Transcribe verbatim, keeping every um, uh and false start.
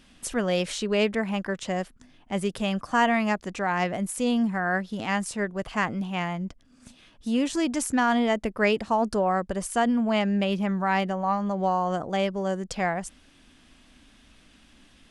With relief, she waved her handkerchief as he came clattering up the drive, and seeing her, he answered with hat in hand. He usually dismounted at the great hall door, but a sudden whim made him ride along the wall that lay below the terrace.